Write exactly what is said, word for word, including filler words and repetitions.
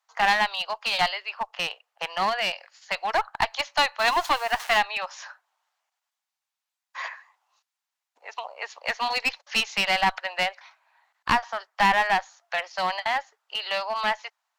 buscar al amigo que ya les dijo que, que no, de seguro, aquí estoy, podemos volver a ser amigos. Es, es, es muy difícil el aprender a soltar a las personas, y luego más si